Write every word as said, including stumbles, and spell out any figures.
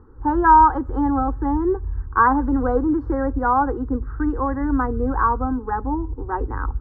Hey y'all, it's Ann Wilson. I have been waiting to share with y'all that you can pre-order my new album, Rebel, right now.